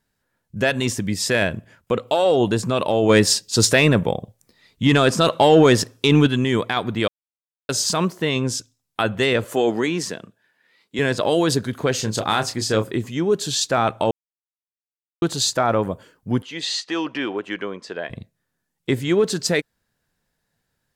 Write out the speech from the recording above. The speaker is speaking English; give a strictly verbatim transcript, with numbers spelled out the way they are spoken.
That needs to be said. But old is not always sustainable. You know, it's not always in with the new, out with the old. Some things are there for a reason. You know, it's always a good question to ask yourself, if you were to start over, if you were to start over, would you still do what you're doing today? If you were to take